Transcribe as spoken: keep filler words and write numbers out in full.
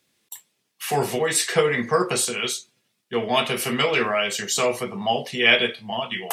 For voice coding purposes, you'll want to familiarize yourself with the multi-edit module.